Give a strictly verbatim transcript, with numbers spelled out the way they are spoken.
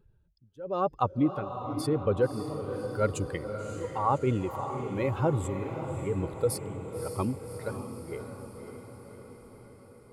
جب آپ اپنی تنخواہ سے بجٹ متعین کر چکیں تو آپ ان لفافوں میں ہر زمرے کے لیے مختص کی رقم رکھ دیں گے۔